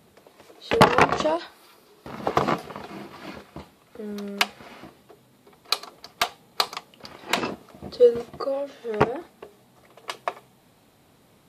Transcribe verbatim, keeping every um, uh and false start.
się włącza. Hmm. Tylko, że